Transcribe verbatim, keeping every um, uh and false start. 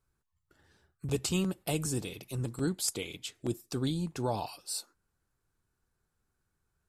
The team exited in the group stage with three draws.